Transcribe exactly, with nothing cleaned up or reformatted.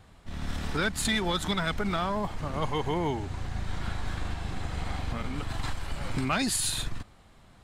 Let's see what's going to happen now. Oh, ho, ho. Nice.